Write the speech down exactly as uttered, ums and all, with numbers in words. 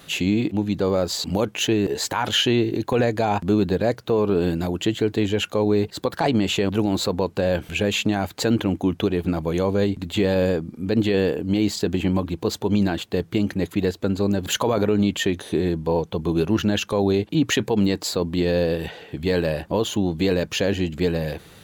ci, mówi do was młodszy, starszy kolega, były dyrektor, nauczyciel tejże szkoły. Spotkajmy się drugą sobotę września w Centrum Kultury w Nawojowej, gdzie będzie miejsce, byśmy mogli pospominać te piękne chwile spędzone w szkołach rolniczych, bo to były różne szkoły i przypomnieć sobie wiele osób, wiele przeżyć, wiele